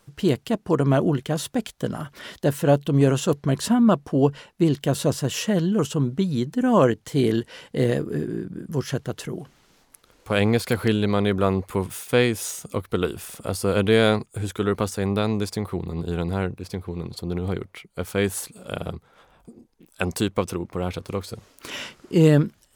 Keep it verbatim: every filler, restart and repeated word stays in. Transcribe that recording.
peka på de här olika aspekterna. Därför att de gör oss uppmärksamma på vilka så att säga, källor som bidrar till eh, vårt sätt att tro. På engelska skiljer man ibland på faith och belief. Alltså är det, hur skulle du passa in den distinktionen i den här distinktionen som du nu har gjort? Är faith eh, en typ av tro på det här sättet också? Eh,